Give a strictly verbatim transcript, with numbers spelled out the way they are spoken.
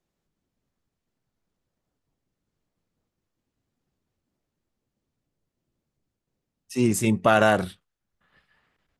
Sí, sin parar.